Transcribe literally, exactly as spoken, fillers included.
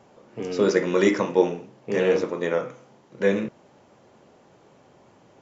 mm. so it's like a Malay kampung and then there's a pontianak then